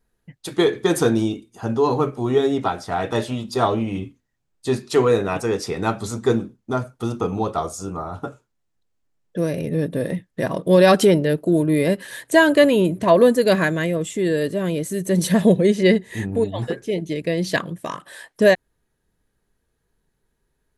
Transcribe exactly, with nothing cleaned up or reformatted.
就变变成你很多人会不愿意把小孩带去教育，就就为了拿这个钱，那不是更那不是本末倒置吗？对对对，了，我了解你的顾虑，诶这样跟你讨论这个还蛮有趣的，这样也是增加我一些不同的嗯，见解跟想法。